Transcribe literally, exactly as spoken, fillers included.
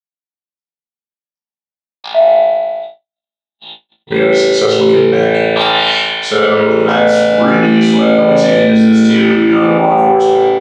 We have a successful kickback. So that's really useful.